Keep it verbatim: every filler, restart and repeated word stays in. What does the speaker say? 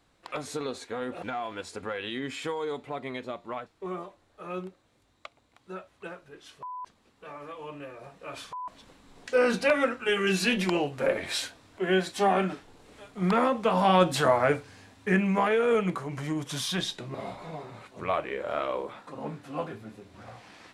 oscilloscope. Now, Mister Brady, you sure you're plugging it up right? Well, um, that, that bit's f***ed. No, that one there, that's f***ed. There's definitely residual bass. We're just trying to mount the hard drive in my own computer system. Oh, bloody hell. Gotta unplug everything now.